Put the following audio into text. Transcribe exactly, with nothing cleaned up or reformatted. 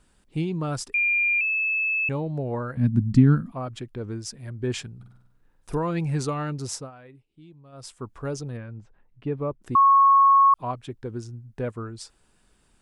He must no more at the dear object of his ambition. Throwing his arms aside, he must, for present ends, give up the object of his endeavors.